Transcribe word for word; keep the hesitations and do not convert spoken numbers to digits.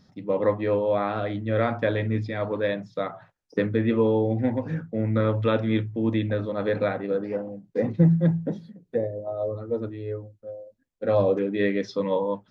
tipo proprio a, ignorante all'ennesima potenza, sempre tipo un, un Vladimir Putin su una Ferrari praticamente. Cioè, una cosa di un- però devo dire che sono